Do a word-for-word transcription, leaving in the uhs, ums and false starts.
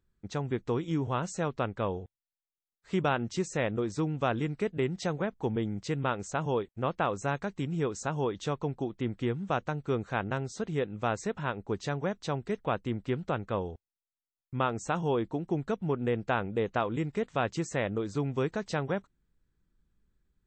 trong việc tối ưu hóa ét e o toàn cầu. Khi bạn chia sẻ nội dung và liên kết đến trang web của mình trên mạng xã hội, nó tạo ra các tín hiệu xã hội cho công cụ tìm kiếm và tăng cường khả năng xuất hiện và xếp hạng của trang web trong kết quả tìm kiếm toàn cầu. Mạng xã hội cũng cung cấp một nền tảng để tạo liên kết và chia sẻ nội dung với các trang web